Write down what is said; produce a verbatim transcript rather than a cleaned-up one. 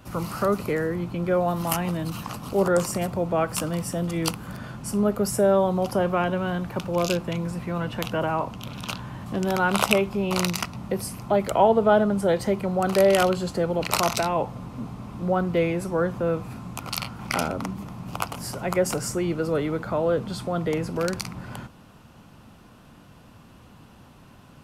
from ProCare. You can go online and order a sample box, and they send you some Liquicell, a multivitamin, and a couple other things if you want to check that out. And then I'm taking, it's like all the vitamins that I take in one day, I was just able to pop out one day's worth of, um, I guess a sleeve is what you would call it, just one day's worth.